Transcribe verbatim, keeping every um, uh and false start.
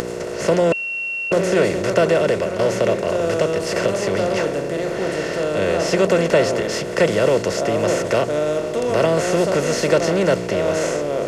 その強い豚であればなおさら、あ、豚って力強いんや、えー、仕事に対してしっかりやろうとしていますがバランスを崩しがちになっています。